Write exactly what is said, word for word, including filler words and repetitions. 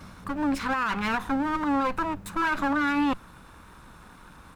ก็มึงฉลาดไงแล้วเขาว่ามึงเลยต้องช่วยเขาไง